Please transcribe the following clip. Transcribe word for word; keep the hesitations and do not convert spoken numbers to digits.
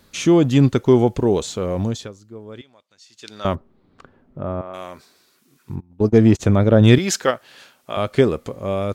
Еще один такой вопрос. Мы сейчас говорим относительно э, благовестия на грани риска. Кэлеб,